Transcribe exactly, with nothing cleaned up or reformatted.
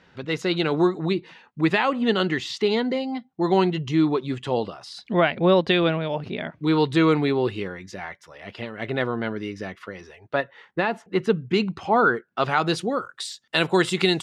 But they say, you know, we're, we, without even understanding, we're going to do what you've told us. Right. We'll do and we will hear. We will do and we will hear. Exactly. I can't, I can never remember the exact phrasing, but that's, it's a big part of how this works. And of course you can